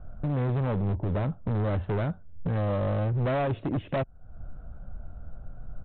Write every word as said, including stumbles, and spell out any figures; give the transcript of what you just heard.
mezun oldum okuldan, üniversiteden. Ee, bayağı işte işler